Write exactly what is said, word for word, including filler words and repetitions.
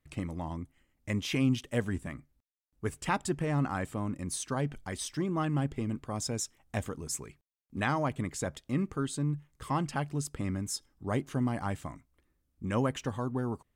came along and changed everything. With Tap to Pay on iPhone and Stripe, I streamlined my payment process effortlessly. Now I can accept in-person, contactless payments right from my iPhone. No extra hardware required.